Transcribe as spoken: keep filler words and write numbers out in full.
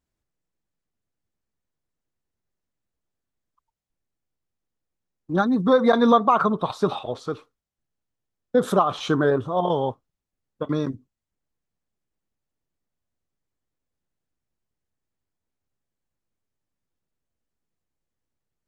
يعني ب- يعني الاربعه كانوا تحصيل حاصل. صفر على الشمال، اه. تمام.